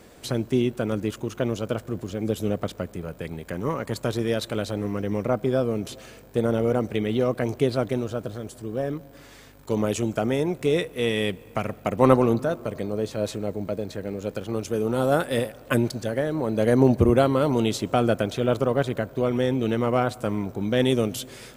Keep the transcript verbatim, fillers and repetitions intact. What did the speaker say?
sentit en el discurs que nosaltres proposem des d'una perspectiva tècnica. Aquestes idees, que les enumeraré molt ràpida, tenen a veure en primer lloc en què és el que nosaltres ens trobem com a Ajuntament, que per bona voluntat, perquè no deixa de ser una competència que a nosaltres no ens ve donada, engeguem o endeguem un programa municipal d'atenció a les drogues i que actualment donem abast en conveni